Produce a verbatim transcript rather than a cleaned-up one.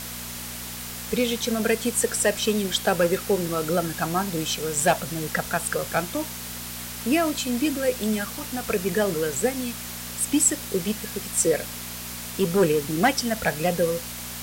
Прежде чем обратиться к сообщениям штаба Верховного Главнокомандующего Западного и Кавказского фронтов, я очень бегло и неохотно пробегал глазами список убитых офицеров и более внимательно проглядывал